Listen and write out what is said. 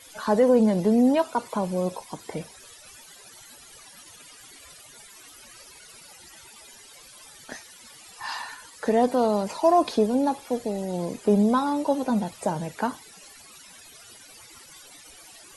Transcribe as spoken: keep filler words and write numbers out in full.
가지고 있는 능력 같아 보일 것 같아. 그래도 서로 기분 나쁘고 민망한 거보단 낫지 않을까?